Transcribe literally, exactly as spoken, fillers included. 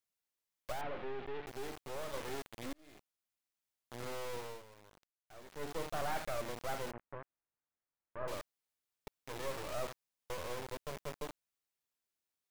Veio, veio, veio fora, veio vir. Aí ele começou a falar, cara, no lado do chão. Fala. Eu vou